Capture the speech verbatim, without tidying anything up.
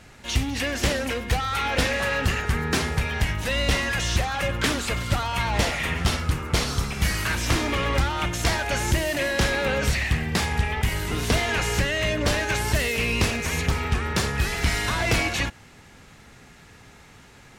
Jesus in the garden, then I shouted crucify. I threw my rocks at the sinners, then I sang with the saints. I ate your